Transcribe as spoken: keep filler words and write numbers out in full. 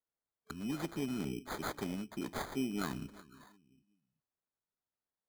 The musical mood sustained to its full length.